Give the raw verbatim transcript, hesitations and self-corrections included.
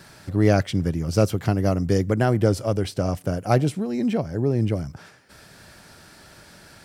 like reaction videos. That's what kind of got him big. But now he does other stuff that I just really enjoy. I really enjoy him.